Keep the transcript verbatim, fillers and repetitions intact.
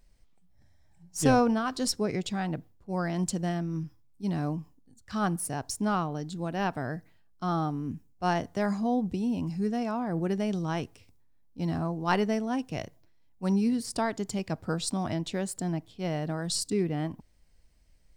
So yeah. not just what you're trying to pour into them, you know, concepts, knowledge, whatever, um, but their whole being, who they are, what do they like, you know, why do they like it? When you start to take a personal interest in a kid or a student,